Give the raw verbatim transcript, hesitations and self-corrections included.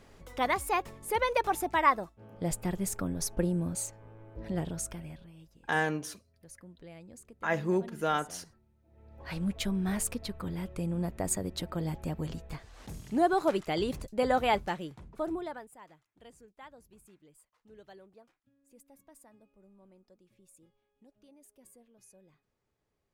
Cada set se vende por separado. Las tardes con los primos, la rosca de reyes. And los cumpleaños que te I hope that hay mucho más que chocolate en una taza de chocolate, abuelita. Nuevo Revitalift de L'Oréal Paris. Fórmula avanzada. Resultados visibles. Nous le valons bien. Si estás pasando por un momento difícil, no tienes que hacerlo sola.